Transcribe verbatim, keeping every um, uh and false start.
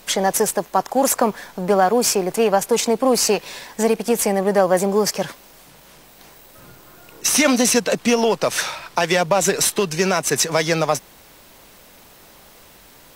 нацистов под Курском, в Белоруссии, Литве и Восточной Пруссии. За репетицией наблюдал Вадим Глускер. семьдесят пилотов авиабазы сто двенадцать военного